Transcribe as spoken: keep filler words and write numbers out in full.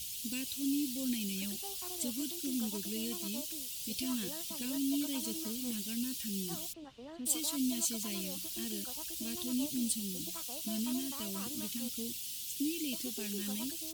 बाथ'नि बरनायनायाव जोबोद गोहोम गोग्लैयो दि बिथाङा गावनि रायजोखौ नागारना थाङो, सासे सन्यासि जायो आरो बाथ'नि उनसङो, मानोना दाउआ बिथांखौ स्नि लैथो बारनानै